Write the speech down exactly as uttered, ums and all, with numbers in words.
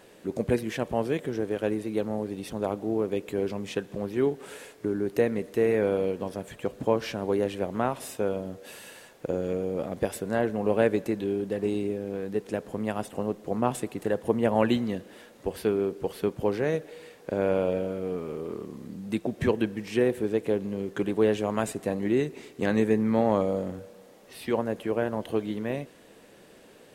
Le complexe du chimpanzé, que j'avais réalisé également aux éditions d'Argo avec Jean-Michel Ponzio. Le, le thème était, euh, dans un futur proche, un voyage vers Mars. Euh, euh, un personnage dont le rêve était de, d'aller, euh, d'être la première astronaute pour Mars et qui était la première en ligne pour ce, pour ce projet. Euh, des coupures de budget faisaient ne, que les voyages vers Mars étaient annulés. Il y a un événement euh, surnaturel, entre guillemets.